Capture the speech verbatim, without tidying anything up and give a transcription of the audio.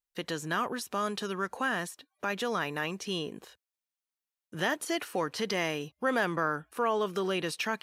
if it does not respond to the request by July nineteenth. That's it for today. Remember, for all of the latest truck